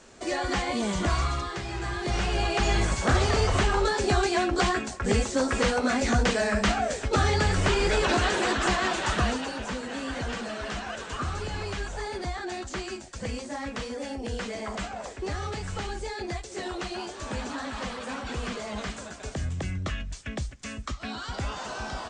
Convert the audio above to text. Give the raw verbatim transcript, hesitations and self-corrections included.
Yeah. I need someone, you're young blood. Please fulfill my hunger. Mindless city was the test. I need to be younger. All your youth and energy, please, I really need it. Now expose your neck to me. With my hands, I'll beat it.